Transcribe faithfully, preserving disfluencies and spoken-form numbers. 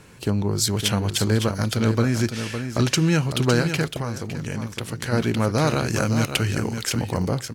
Kiongozi wa chama cha Labour Anthony Albanese alitumia hotuba yake ya kwanza bungeni kutafakari madhara ya mioto hiyo, akisema kwamba